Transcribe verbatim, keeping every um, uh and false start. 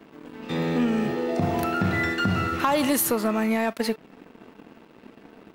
Hmm. Hayırlısı o zaman ya, yapacak.